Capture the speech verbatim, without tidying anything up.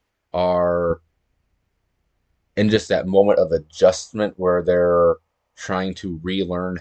are in just that moment of adjustment where they're trying to relearn